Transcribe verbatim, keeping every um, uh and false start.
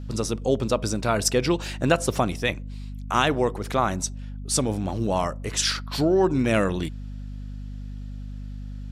opens, opens up his entire schedule. And that's the funny thing. I work with clients, some of them who are extraordinarily